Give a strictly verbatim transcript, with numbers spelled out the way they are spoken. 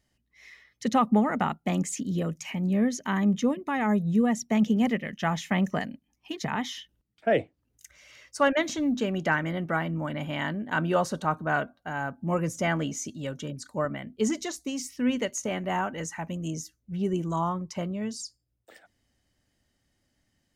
To talk more about bank C E O tenures, I'm joined by our U S banking editor, Josh Franklin. Hey, Josh. Hey. So I mentioned Jamie Dimon and Brian Moynihan. Um, you also talk about uh, Morgan Stanley C E O James Gorman. Is it just these three that stand out as having these really long tenures?